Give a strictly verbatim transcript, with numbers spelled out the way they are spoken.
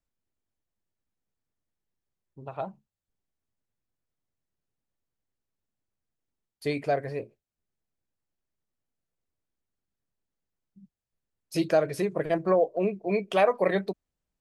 Ajá. Sí, claro que sí. Sí, claro que sí. Por ejemplo, un, un claro corrió tu.